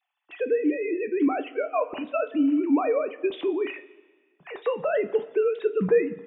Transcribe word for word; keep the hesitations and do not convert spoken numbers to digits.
Isso daí é bem mais legal, como sozinho no maior de pessoas. Sem soltar a importância também.